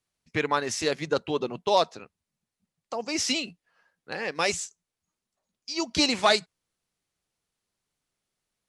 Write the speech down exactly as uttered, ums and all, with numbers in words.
permanecer a vida toda no Tottenham? Talvez sim, né? Mas e o que ele vai